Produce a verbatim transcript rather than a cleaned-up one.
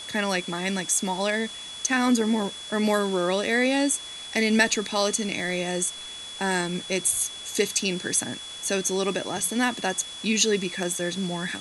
kind of like mine, like smaller towns or more or more rural areas, and in metropolitan areas um, it's fifteen percent. So it's a little bit less than that, but that's usually because there's more